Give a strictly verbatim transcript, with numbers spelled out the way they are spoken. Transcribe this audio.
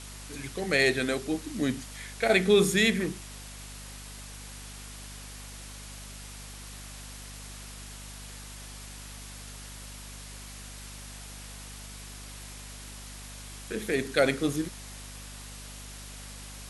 de comédia, né? Eu curto muito. Cara, inclusive. Perfeito, cara. Inclusive,